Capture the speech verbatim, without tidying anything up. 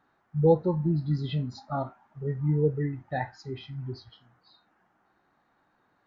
Both of these decisions are reviewable taxation decisions.